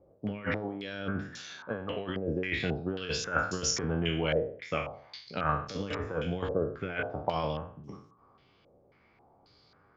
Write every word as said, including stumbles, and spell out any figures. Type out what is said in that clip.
large O E Ms and organizations really assess risk in a new way. So, uh, like I said, more for that to follow.